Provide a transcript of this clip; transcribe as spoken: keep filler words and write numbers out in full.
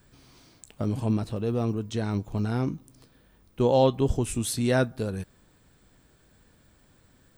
و میخوام مطالبم رو جمع کنم، دعا دو خصوصیت داره.